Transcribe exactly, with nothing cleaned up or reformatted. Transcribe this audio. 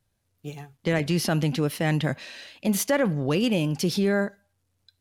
Yeah. Did I do something to offend her? Instead of waiting to hear